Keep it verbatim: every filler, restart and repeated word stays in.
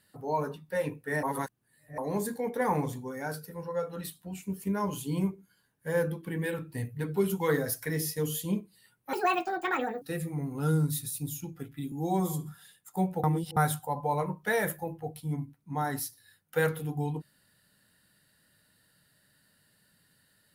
bola de pé em pé, onze contra onze. O Goiás teve um jogador expulso no finalzinho é, do primeiro tempo. Depois o Goiás cresceu sim, mas o Everton não trabalhou. Né? Teve um lance assim, super perigoso, ficou um pouco mais com a bola no pé, ficou um pouquinho mais perto do gol do